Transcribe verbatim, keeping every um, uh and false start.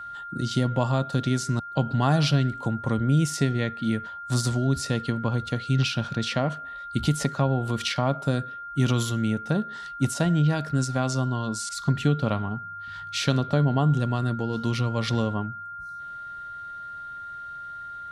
Є багато різних обмежень, компромісів, як і в звуці, як і в багатьох інших речах, які цікаво вивчати і розуміти. І це ніяк не зв'язано з комп'ютерами, що на той момент для мене було дуже важливим.